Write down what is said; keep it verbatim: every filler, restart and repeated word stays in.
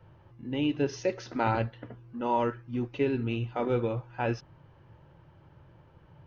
Neither Sex Mad nor You Kill Me, however, has